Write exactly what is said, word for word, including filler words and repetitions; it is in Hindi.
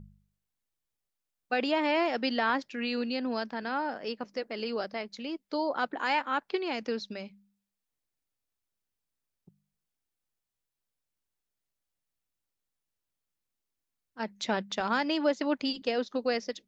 बढ़िया है। अभी लास्ट रियूनियन हुआ था ना, एक हफ्ते पहले ही हुआ था एक्चुअली। तो आप आया, आप क्यों नहीं आए थे उसमें? अच्छा अच्छा, हाँ नहीं वैसे वो ठीक है, उसको कोई ऐसा